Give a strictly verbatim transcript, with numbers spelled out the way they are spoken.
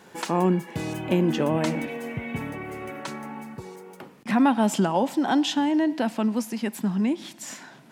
Frauen, enjoy. Kameras laufen anscheinend, davon wusste ich jetzt noch nichts.